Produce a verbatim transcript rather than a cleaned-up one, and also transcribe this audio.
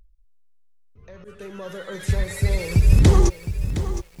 Everything Mother Earth transcends.